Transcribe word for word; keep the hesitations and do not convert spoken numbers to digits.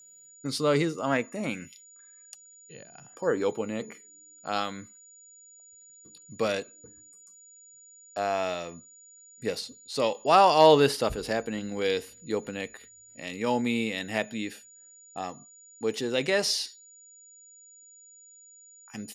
And so he's, I'm like, dang. Yeah. Poor Yoponik. Um, but, uh, yes. So while all this stuff is happening with Yoponik and Yomi and Happy, um, which is, I guess, I'm